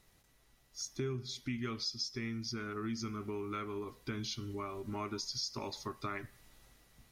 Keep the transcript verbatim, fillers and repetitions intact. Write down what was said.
Still, Spiegel sustains a reasonable level of tension while Modesty stalls for time.